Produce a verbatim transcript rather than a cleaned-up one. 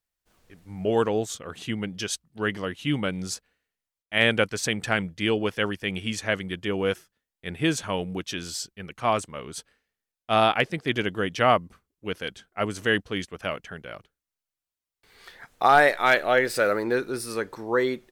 mortals or human, just regular humans, and at the same time deal with everything he's having to deal with in his home, which is in the cosmos. Uh, I think they did a great job with it. I was very pleased with how it turned out. I, I like I said, I mean, this is a great